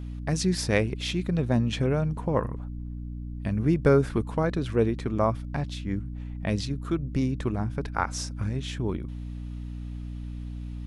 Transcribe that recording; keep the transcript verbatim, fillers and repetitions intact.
As you say, she can avenge her own quarrel, and we both were quite as ready to laugh at you as you could be to laugh at us, I assure you.